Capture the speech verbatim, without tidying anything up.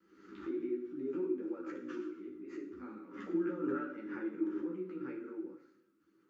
They wrote in the WhatsApp group, okay, they said, uh, cool down, run, and hydro. What do you think hydro was?